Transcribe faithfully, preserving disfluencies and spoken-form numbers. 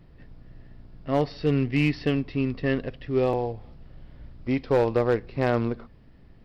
Alcyn V seventeen ten F two L V twelve direct cam